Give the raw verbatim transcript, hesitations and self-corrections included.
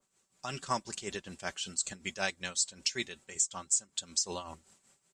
Uncomplicated infections can be diagnosed and treated based on symptoms alone.